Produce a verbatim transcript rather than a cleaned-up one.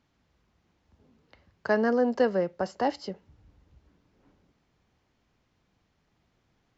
канал нтв поставьте